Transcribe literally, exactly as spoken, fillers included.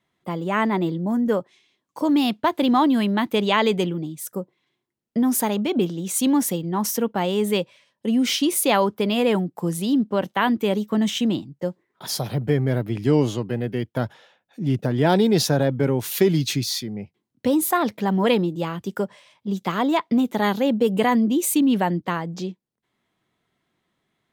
italiana nel mondo come patrimonio immateriale dell'UNESCO. Non sarebbe bellissimo se il nostro paese riuscisse a ottenere un così importante riconoscimento? Sarebbe meraviglioso, Benedetta. Gli italiani ne sarebbero felicissimi. Pensa al clamore mediatico. L'Italia ne trarrebbe grandissimi vantaggi.